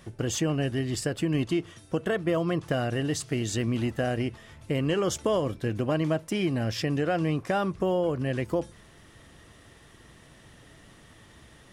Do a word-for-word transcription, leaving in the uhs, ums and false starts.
pressione degli Stati Uniti potrebbe aumentare le spese militari. E nello sport, domani mattina scenderanno in campo nelle coppe